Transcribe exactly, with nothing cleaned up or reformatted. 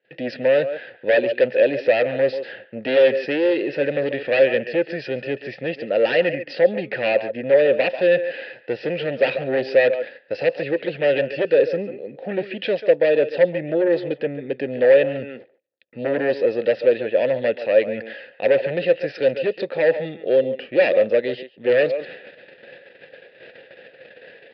diesmal, weil ich ganz ehrlich sagen muss, ein D L C ist halt immer so die Frage, rentiert sich's, rentiert sich's nicht. Und alleine die Zombie-Karte, die neue Waffe, das sind schon Sachen, wo ich sage, das hat sich wirklich mal rentiert. Da sind coole Features dabei, der Zombie-Modus mit dem, mit dem neuen Modus, also das werde ich euch auch nochmal zeigen. Aber für mich hat es sich rentiert zu kaufen und ja, dann sage ich, wir hören uns.